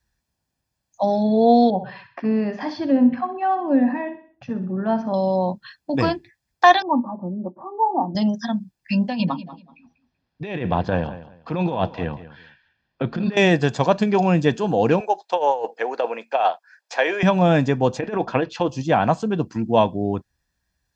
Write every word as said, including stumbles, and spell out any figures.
어 그 사실은 평영을 할 줄 몰라서 네. 혹은 다른 건 다 되는데 평영이 안 되는 사람 굉장히 많거든요. 네네. 맞아요. 그런 것 같아요. 어 근데 이제 저 같은 경우는 이제 좀 어려운 것부터 배우다 보니까 자유형은 이제 뭐 제대로 가르쳐 주지 않았음에도 불구하고